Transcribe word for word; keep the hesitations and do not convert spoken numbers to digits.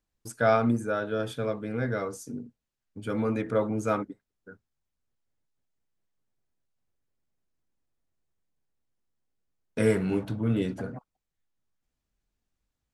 Buscar a amizade, eu acho ela bem legal, assim. Já mandei para alguns amigos. Né? É muito bonita.